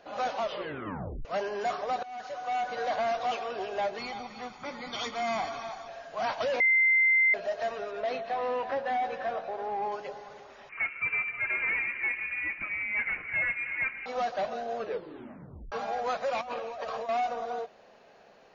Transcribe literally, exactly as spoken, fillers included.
والنخل باسقات لها طلع نضيد للعباد وأحيينا بلدة ميتا كذلك الخروج وثمود وفرعون وإخوانه